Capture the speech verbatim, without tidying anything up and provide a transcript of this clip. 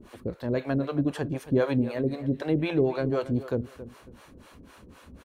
करते हैं। लाइक मैंने तो भी कुछ अचीव किया भी नहीं है, लेकिन जितने भी लोग हैं जो अचीव कर